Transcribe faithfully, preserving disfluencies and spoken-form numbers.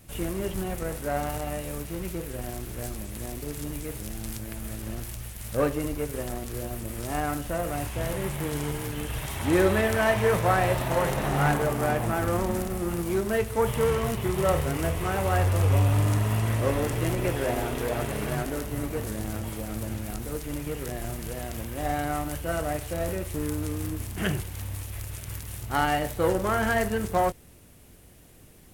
Chimneys never dry. Oh, Jenny, get round, round and round. Oh, Jenny, get round, round and round. Oh, Jenny, get round, round and round. So I said it too. You may ride your white horse and I will ride my own. You may court your own true love and let my wife alone. Oh, Jenny, get round, round and round. Oh, Jenny, get round, round and round. Oh, Jenny, get round, round and round. That's all I said it too. I sold my hides and paws.